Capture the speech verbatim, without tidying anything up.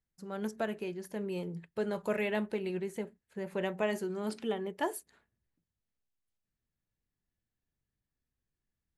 humanos para que ellos también pues no corrieran peligro y se, se fueran para esos nuevos planetas.